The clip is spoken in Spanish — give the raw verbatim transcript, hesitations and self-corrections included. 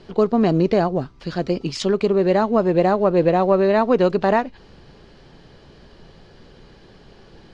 El cuerpo me admite agua, fíjate, y solo quiero beber agua, beber agua, beber agua, beber agua y tengo que parar